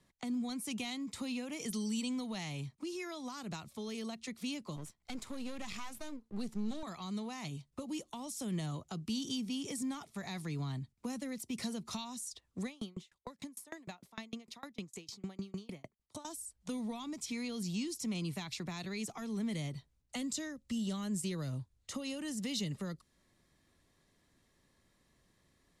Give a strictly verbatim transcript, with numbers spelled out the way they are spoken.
And once again, Toyota is leading the way. We hear a lot about fully electric vehicles, and Toyota has them with more on the way. But we also know a B E V is not for everyone. Whether it's because of cost, range, or concern about finding a charging station when you need it. Plus, the raw materials used to manufacture batteries are limited. Enter Beyond Zero, Toyota's vision for a